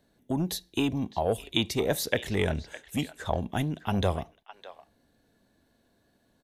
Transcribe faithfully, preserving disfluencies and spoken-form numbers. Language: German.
und eben auch E T Fs erklären, wie kaum ein anderer.